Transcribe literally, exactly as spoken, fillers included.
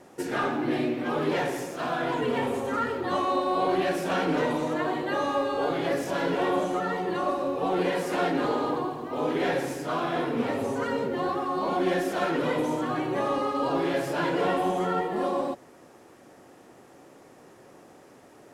It's coming, oh yes, I know. Oh yes, I know. Oh yes, I know. Oh yes, I know. Oh yes, I know. Oh yes, I know. Oh yes, I know.